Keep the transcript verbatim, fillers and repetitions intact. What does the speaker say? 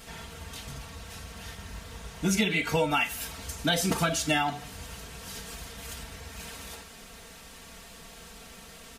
This is going to be a cool knife. Nice and clenched now.